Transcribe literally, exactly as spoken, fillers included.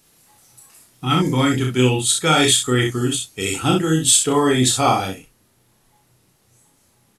I'm going to build skyscrapers a hundred stories high.